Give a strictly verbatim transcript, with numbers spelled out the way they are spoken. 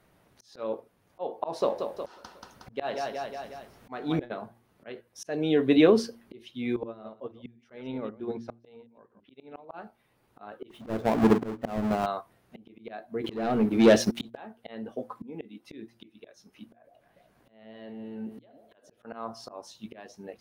So, oh, also, so, so, guys, guys, guys, guys, my email, right? Send me your videos if you uh, of you training or doing something or competing and all that. Uh, if you guys want me to break down uh, and give you guys, break it down and give you guys some feedback, and the whole community too to give you guys some feedback. And yeah, that's it for now. So I'll see you guys in the next.